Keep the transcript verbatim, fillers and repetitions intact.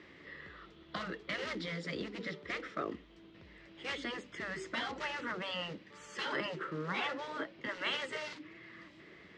of images that you could just pick from. Huge thanks to Spellplane for being so incredible and amazing.